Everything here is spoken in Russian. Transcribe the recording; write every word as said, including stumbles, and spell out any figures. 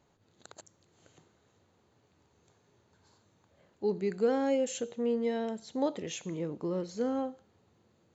убегаешь от меня смотришь мне в глаза